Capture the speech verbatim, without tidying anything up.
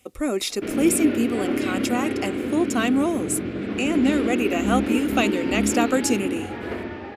approach to placing people in contract and full-time roles, and they're ready to help you find your next opportunity.